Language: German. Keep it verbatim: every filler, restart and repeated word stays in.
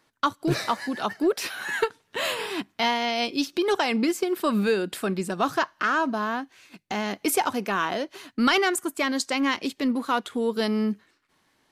Auch gut, auch gut, auch gut. äh, ich bin noch ein bisschen verwirrt von dieser Woche, aber äh, ist ja auch egal. Mein Name ist Christiane Stenger, ich bin Buchautorin.